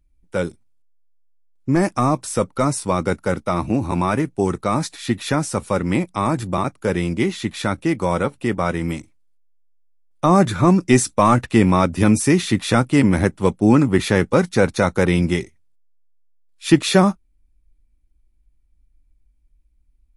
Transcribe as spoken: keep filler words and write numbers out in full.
तल। मैं आप सबका स्वागत करता हूं हमारे पॉडकास्ट शिक्षा सफर में। आज बात करेंगे शिक्षा के गौरव के बारे में। आज हम इस पाठ के माध्यम से शिक्षा के महत्वपूर्ण विषय पर चर्चा करेंगे। शिक्षा